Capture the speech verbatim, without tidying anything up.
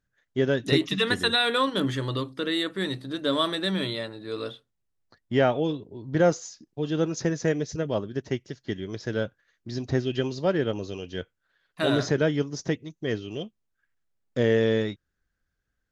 Ya da Ya İTÜ'de teklif geliyor. mesela öyle olmuyormuş ama doktorayı yapıyorsun İTÜ'de devam edemiyorsun yani diyorlar. Ya o o biraz hocaların seni sevmesine bağlı. Bir de teklif geliyor. Mesela bizim tez hocamız var ya, Ramazan Hoca. O Ha. mesela Yıldız Teknik mezunu. Ee,